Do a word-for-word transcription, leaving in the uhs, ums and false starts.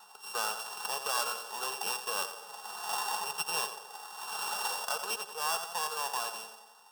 son or daughter lay in bed. We begin. I believe in God the Father Almighty,